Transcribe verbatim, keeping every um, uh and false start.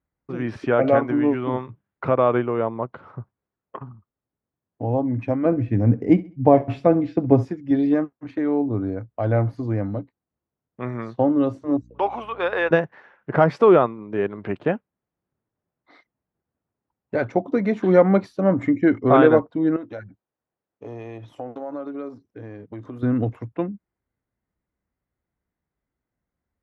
bir hissiyat, kendi Alakalı olsun. vücudunun kararıyla uyanmak. Valla mükemmel bir şeydi. Hani ilk başlangıçta basit gireceğim bir şey o olur ya. Alarmsız uyanmak. Hı hı. Sonrası nasıl? dokuz eee, kaçta uyandın diyelim peki? Ya çok da geç uyanmak istemem çünkü öğle Aynen. vakti uyunu yani eee, son zamanlarda biraz eee, uyku düzenimi oturttum.